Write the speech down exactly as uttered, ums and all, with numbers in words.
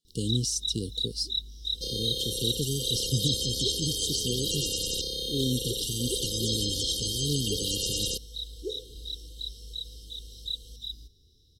Tennis-Zirkus. Der Roger Federer, das ist der Schweizer Säger, und er kämpft einmal in Australien.